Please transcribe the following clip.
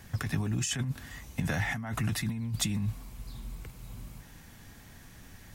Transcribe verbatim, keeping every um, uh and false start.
rapid evolution in the hemagglutinin gene.